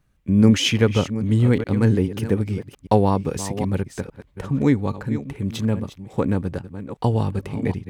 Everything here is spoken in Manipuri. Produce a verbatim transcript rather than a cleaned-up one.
ꯅꯨꯡꯁꯤꯔꯕ ꯃꯤꯑꯣꯏ ꯑꯃ ꯂꯩꯈꯤꯗꯕꯒꯤ ꯑꯋꯥꯕ ꯑꯁꯤꯒꯤ ꯃꯔꯛꯇ ꯊꯝꯃꯣꯏ-ꯋꯥꯈꯟ ꯊꯦꯝꯖꯤꯟꯅꯕ ꯍꯣꯠꯅꯕꯗ ꯑꯋꯥꯕ ꯊꯦꯡꯅꯔꯤ꯫